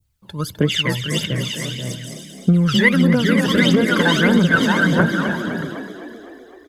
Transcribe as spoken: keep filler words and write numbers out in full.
Воспрещается. Неужели мы должны сражать горожан?